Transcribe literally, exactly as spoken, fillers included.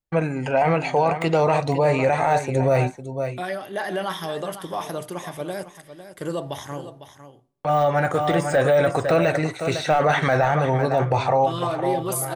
عمل عمل حوار كده وراح دبي، راح قاعد في دبي. ايوه، لا اللي انا حضرته بقى، حضرت له حفلات كرضا البحراوي. اه، ما انا كنت لسه جاي لك، كنت اقول لك ليك في الشعب احمد عامر ورضا البحراوي. اه ليا، بص